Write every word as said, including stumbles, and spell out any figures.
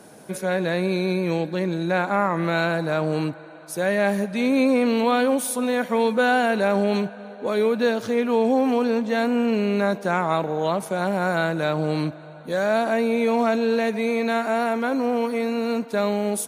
فلن يضل أعمالهم سيهديهم ويصلح بالهم ويدخلهم الجنة عرفها لهم. يا أيها الذين آمنوا إن تنصروا